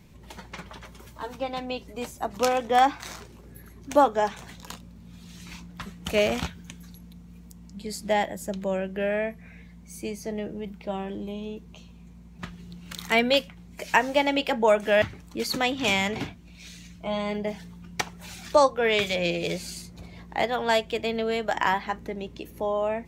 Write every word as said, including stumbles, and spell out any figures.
I'm gonna make this a burger. Burger. Okay. Use that as a burger. Season it with garlic. I make. I'm gonna make a burger. Use my hand and burger it is. I don't like it anyway, but I'll have to make it for